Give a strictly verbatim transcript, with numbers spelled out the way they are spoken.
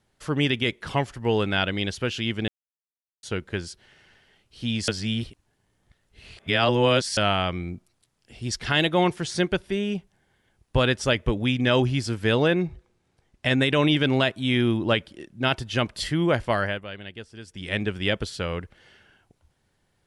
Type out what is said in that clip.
for me to get comfortable in that. I mean, especially even in, so because he's Z Galuas, um, he's kind of going for sympathy, but it's like, but we know he's a villain, and they don't even let you, like, not to jump too far ahead, but I mean, I guess it is the end of the episode.